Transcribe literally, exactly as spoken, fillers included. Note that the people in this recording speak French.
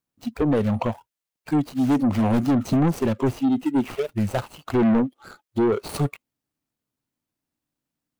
dit comme elle est encore peu utilisée, donc j'en redis un petit mot, c'est la possibilité d'écrire des articles longs de structure